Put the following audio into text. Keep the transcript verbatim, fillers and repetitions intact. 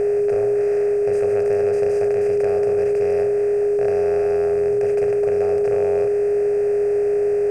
che suo fratello si è sacrificato perché, eh, perché quell'altro